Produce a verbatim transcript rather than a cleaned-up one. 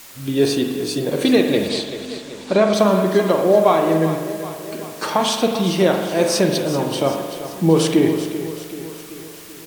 via sit, sin affiliate links. Og derfor så har man begyndt at overveje, jamen, koster de her AdSense-annoncer måske